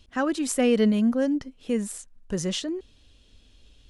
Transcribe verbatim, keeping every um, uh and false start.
How would you say it in England, his position?